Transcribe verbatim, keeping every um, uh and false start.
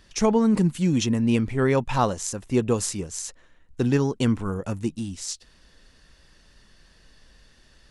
Trouble and confusion in the imperial palace of Theodosius, the little emperor of the East.